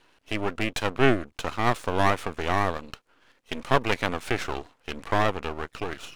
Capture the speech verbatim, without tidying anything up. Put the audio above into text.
he would be tabooed to half the life of the island, in public an official, in private a recluse.